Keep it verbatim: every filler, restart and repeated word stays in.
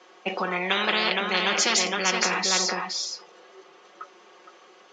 con el nombre de Noches Blancas. Blancas.